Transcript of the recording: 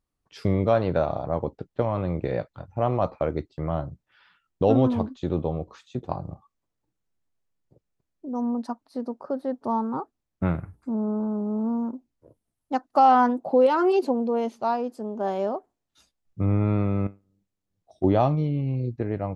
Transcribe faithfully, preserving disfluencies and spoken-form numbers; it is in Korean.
중간이다라고 특정하는 게 약간 사람마다 다르겠지만 너무 음, 작지도 너무 크지도 않아. 너무 작지도 크지도 않아? 응. 음, 약간 고양이 정도의 사이즈인가요? 음, 고양이들이랑